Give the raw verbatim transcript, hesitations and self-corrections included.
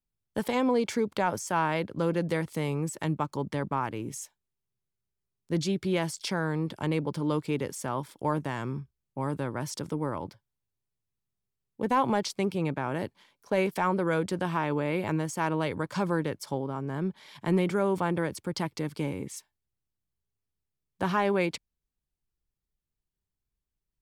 The family trooped outside, loaded their things, and buckled their bodies. The G P S churned, unable to locate itself or them or the rest of the world. Without much thinking about it, Clay found the road to the highway and the satellite recovered its hold on them, and they drove under its protective gaze. The highway